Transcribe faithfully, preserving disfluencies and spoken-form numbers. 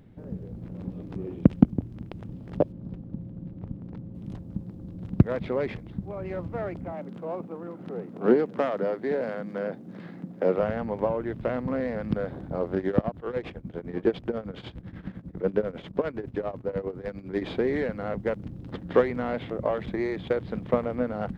Congratulations. Well, you're very kind to call us a real treat. Real proud of you, and uh, as I am of all your family and uh, of your operations. And you've just done a, you've been doing a splendid job there with N B C, and I've got three nice R C A sets in front of me, and I